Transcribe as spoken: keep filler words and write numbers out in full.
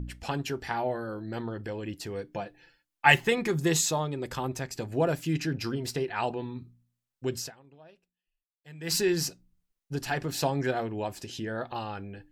punch or power or memorability to it, but I think of this song in the context of what a future Dream State album would sound like. And this is the type of song that I would love to hear on